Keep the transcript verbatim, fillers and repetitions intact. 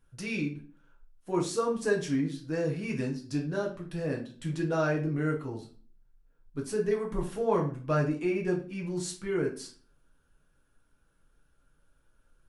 Deep, for some centuries the heathens did not pretend to deny the miracles, but said they were performed by the aid of evil spirits.